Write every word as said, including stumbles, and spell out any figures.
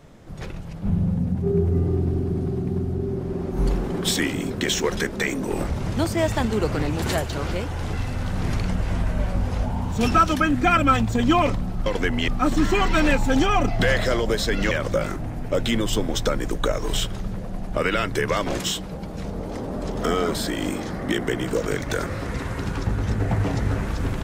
Sí, qué suerte tengo. No seas tan duro con el muchacho, ¿ok? ¡Soldado Ben Carmine, señor! De mierda. ¡A sus órdenes, señor! Déjalo de señorda. Aquí no somos tan educados. Adelante, vamos. Ah, sí. Bienvenido a Delta.